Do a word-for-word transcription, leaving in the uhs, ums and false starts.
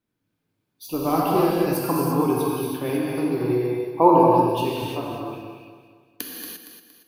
Slovakia has common borders with Ukraine, Hungary, Poland and the Czech Republic.